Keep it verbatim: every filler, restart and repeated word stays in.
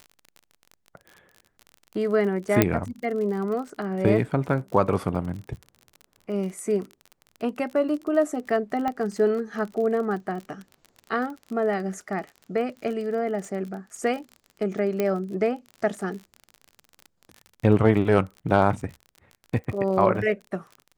Y bueno, ya Siga. casi terminamos. A Sí, ver, faltan cuatro solamente. eh, sí. ¿En qué película se canta la canción Hakuna Matata? A. Madagascar. B. El libro de la selva. C. El Rey León. D. Tarzán. El Rey León, la hace. Ahora sí. Correcto.